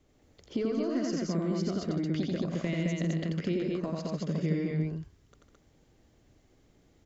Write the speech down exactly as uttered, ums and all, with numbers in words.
He also has to promise not to repeat the offence and to pay the cost of the hearing.